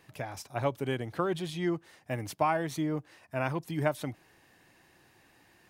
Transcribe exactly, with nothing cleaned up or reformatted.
podcast. I hope that it encourages you and inspires you, and I hope that you have some